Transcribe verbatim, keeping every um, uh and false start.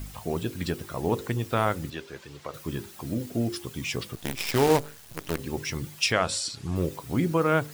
ходит, где-то колодка не так, где-то это не подходит к луку, что-то еще, что-то еще. В итоге, в общем, час мук выбора.